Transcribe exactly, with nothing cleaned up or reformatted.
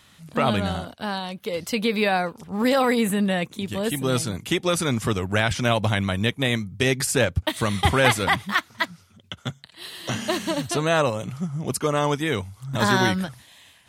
Probably not. Uh, to give you a real reason to keep yeah, listening. Keep listening. Keep listening for the rationale behind my nickname, Big Sip from prison. So, Madeline, what's going on with you? How's your um, week?